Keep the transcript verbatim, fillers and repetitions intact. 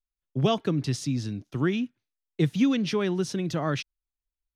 Welcome to Season three. If you enjoy listening to our show,